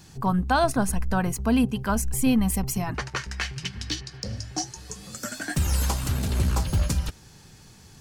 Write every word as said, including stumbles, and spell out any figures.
con todos los actores políticos sin excepción.